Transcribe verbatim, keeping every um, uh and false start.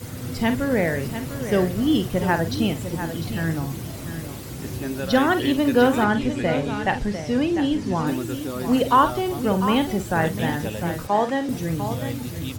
temporary, so we could have a chance to be eternal. John even goes on to say that pursuing these wants, we often romanticize them and call them dreams.